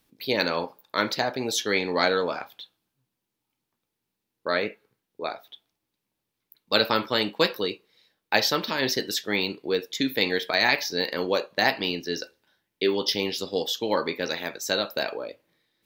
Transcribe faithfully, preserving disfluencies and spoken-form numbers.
piano, I'm tapping the screen right or left. Right, left. But if I'm playing quickly, I sometimes hit the screen with two fingers by accident, and what that means is it will change the whole score because I have it set up that way.